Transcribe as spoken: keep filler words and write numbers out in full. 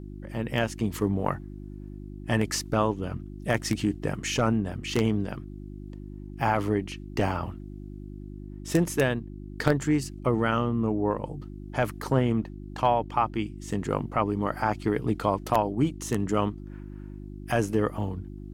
and asking for more, and expel them, execute them, shun them, shame them. Average down. Since then, countries around the world have claimed tall poppy syndrome, probably more accurately called tall wheat syndrome, as their own.